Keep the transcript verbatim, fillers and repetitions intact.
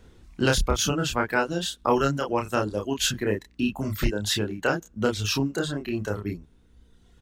Les persones becades hauran de guardar el degut secret i confidencialitat dels assumptes en què intervinc.